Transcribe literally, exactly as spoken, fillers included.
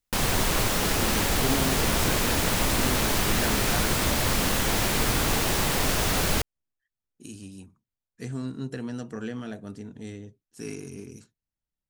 Y es un, un tremendo problema la continu- este,